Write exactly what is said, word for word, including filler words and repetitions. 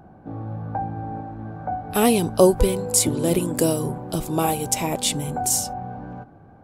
I am open to letting go of my attachments.